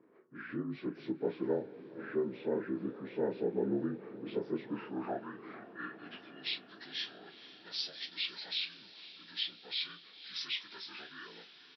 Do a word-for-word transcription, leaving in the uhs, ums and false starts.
J'ai eu ce, ce passé-là, j'aime ça, j'ai vécu ça, ça m'a nourri, et ça fait ce que je fais aujourd'hui. Et autrement, c'est plutôt sur un sens de ses racines et de son passé qui fait ce que tu as fait aujourd'hui, alors.